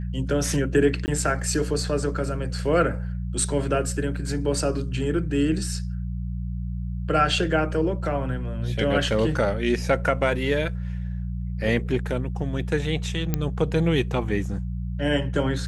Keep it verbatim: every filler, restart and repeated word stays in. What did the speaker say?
Então, assim, eu teria que pensar que se eu fosse fazer o casamento fora, os convidados teriam que desembolsar do dinheiro deles pra chegar até o local, né, mano? Então, Chega eu acho até o que... local. E isso acabaria é, implicando com muita gente não podendo ir, talvez, né? É, então, isso